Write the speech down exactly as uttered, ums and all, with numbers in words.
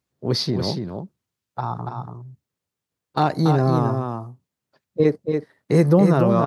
美味しい美味しいの？の？ああ。あ、いいあ、いいな。な。え、え、え、どんえ、なのがどんな